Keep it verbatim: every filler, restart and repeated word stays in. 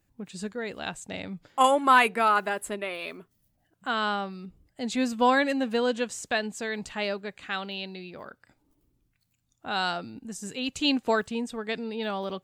which is a great last name. Oh my God, that's a name. Um, and she was born in the village of Spencer in Tioga County in New York. Um, this is eighteen fourteen, so we're getting, you know, a little